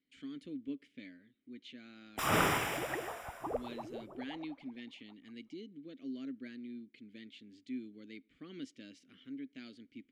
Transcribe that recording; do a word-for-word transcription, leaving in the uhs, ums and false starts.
Toronto Book Fair, which uh, was a brand new convention, and they did what a lot of brand new conventions do, where they promised us one hundred thousand people